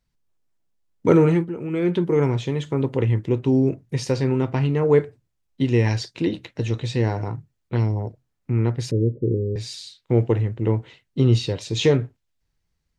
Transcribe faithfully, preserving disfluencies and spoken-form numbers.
Bueno, un ejemplo, un evento en programación es cuando, por ejemplo, tú estás en una página web y le das clic a yo que sea a una pestaña que es como, por ejemplo, iniciar sesión.